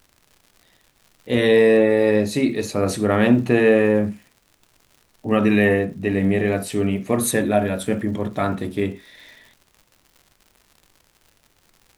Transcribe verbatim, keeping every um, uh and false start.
E sì, è stata sicuramente una delle, delle mie relazioni, forse la relazione più importante che